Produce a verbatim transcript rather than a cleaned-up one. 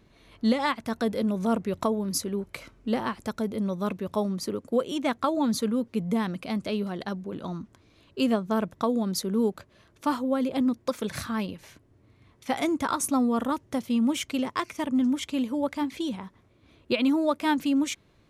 لا أعتقد أنه الضرب يقوم سلوك، لا أعتقد أنه الضرب يقوم سلوك. وإذا قوم سلوك قدامك أنت أيها الأب والأم، إذا الضرب قوم سلوك فهو لأنه الطفل خايف، فأنت أصلا ورطت في مشكلة أكثر من المشكلة اللي هو كان فيها. يعني هو كان في مشكلة